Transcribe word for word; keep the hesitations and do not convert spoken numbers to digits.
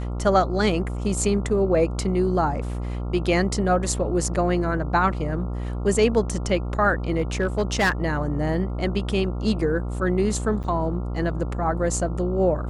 till at length he seemed to awake to new life, began to notice what was going on about him, was able to take part in a cheerful chat now and then, and became eager for news from home and of the progress of the war.